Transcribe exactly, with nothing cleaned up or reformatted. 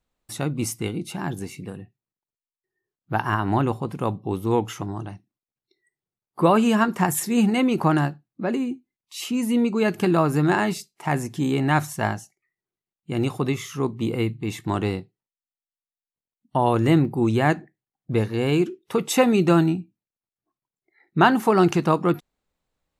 شب بیست دقیقه چه ارزشی داره و اعمال خود را بزرگ شمارد. گاهی هم تصریح نمی کند ولی چیزی می گوید که لازمه اش تزکیه نفس است، یعنی خودش رو بی‌عیب بشماره. عالم گوید به غیر تو چه می دانی؟ من فلان کتاب را